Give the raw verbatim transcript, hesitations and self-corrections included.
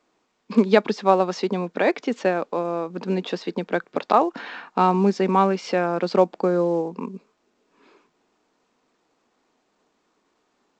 Я працювала в освітньому проєкті, це, е, видавничо-освітній проєкт "Портал". А, Ми займалися розробкою